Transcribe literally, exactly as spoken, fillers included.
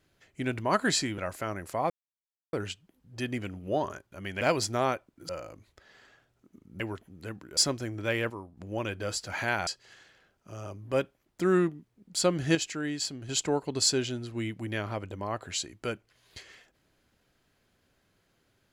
You know, democracy that our founding fathers didn't even want. I mean, that was not, uh, they were, they were something that they ever wanted us to have. Um, but through some history, some historical decisions, we, we now have a democracy. But